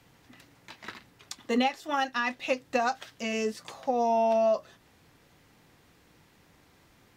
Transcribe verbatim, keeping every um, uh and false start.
The next one I picked up is called